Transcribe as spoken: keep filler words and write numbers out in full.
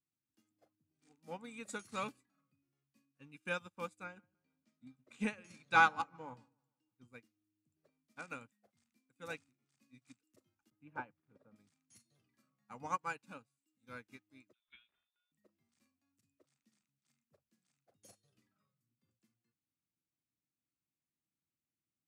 When we get so close, and you fail the first time, you can't. You die a lot more. Cause like, I don't know. I feel like you could be hyped or something. I want my toast. You gotta get me.